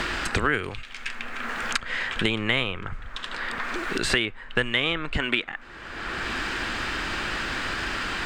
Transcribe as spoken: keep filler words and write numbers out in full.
through the name. See, the name can be